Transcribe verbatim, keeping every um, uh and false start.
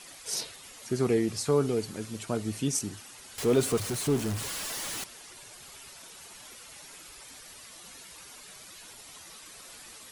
Es que sobrevivir solo es, es mucho más difícil. Todo el esfuerzo es suyo.